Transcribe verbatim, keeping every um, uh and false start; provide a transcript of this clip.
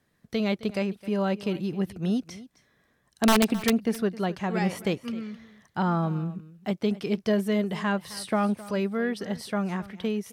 thing I think I feel I could eat with meat. I mean, I could drink this with like having right. a steak. Mm-hmm. Um, I think it doesn't have strong flavors and strong aftertaste